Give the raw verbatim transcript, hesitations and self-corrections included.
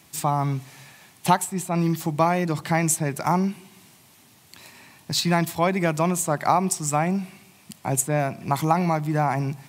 fahren Taxis an ihm vorbei, doch keins hält an. Es schien ein freudiger Donnerstagabend zu sein, als er nach langem mal wieder ein